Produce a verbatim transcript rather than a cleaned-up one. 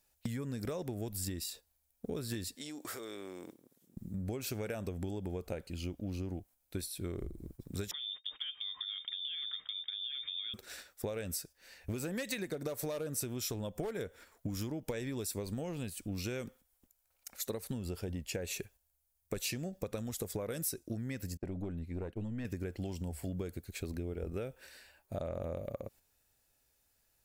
и он играл бы вот здесь. Вот здесь. И э, больше вариантов было бы в атаке у Жиру. То есть э, зачем Флоренци? Вы заметили, когда Флоренци вышел на поле, у Жиру появилась возможность уже в штрафную заходить чаще. Почему? Потому что Флоренци умеет эти треугольники играть. Он умеет играть ложного фулбека, как сейчас говорят, да?